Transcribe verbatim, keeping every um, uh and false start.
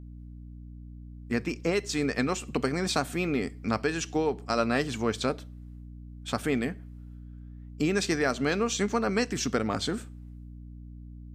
Γιατί έτσι είναι, ενώ το παιχνίδι σε αφήνει να παίζεις co-op αλλά να έχεις voice chat, σε αφήνει, είναι σχεδιασμένο σύμφωνα με τη Supermassive